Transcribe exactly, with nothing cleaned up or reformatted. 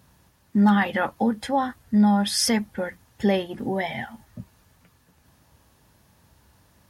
Neither Ottawa nor Sheppard played well.